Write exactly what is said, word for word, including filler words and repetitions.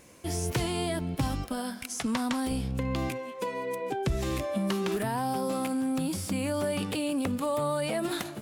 Папа с мамой не брал он ни силой и ни боем.